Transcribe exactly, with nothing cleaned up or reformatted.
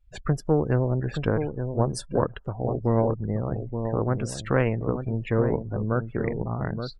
This principle ill understood once worked the whole world nearly, till it went astray, invoking Jove and Mercury and Mars.